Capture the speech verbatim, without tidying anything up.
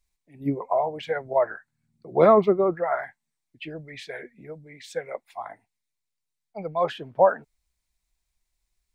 and you will always have water. The wells will go dry, but you'll be set, you'll be set up fine. And the most important